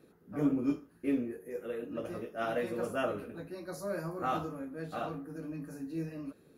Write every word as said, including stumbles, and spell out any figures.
galmudug in ra'iisul wasaare laakiin ka soo habar gadur way beesha habar gadur ninka sajiid in